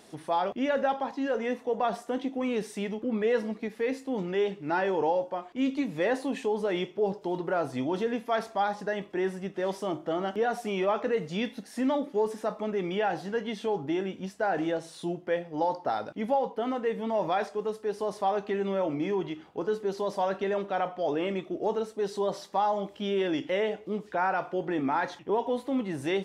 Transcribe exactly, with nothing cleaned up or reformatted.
o Faro, e a partir dali ele ficou bastante conhecido, o mesmo que fez turnê na Europa e diversos shows aí por todo o Brasil. Hoje ele faz parte da empresa de Theo Santana e assim, eu acredito que se não fosse essa pandemia, a agenda de show dele estaria super lotada. E voltando a Devil Novaes, que outras pessoas falam que ele não é humilde, outras pessoas falam que ele é um cara polêmico, outras pessoas falam que ele é um cara problemático. Eu costumo dizer